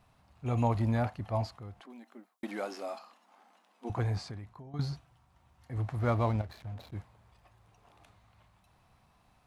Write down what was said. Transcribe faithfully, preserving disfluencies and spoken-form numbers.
L'homme ordinaire qui pense que tout n'est que le fruit du hasard. Vous connaissez les causes et vous pouvez avoir une action dessus.